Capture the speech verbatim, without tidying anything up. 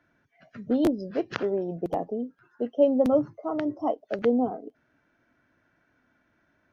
These victory bucati became the most common type of denari.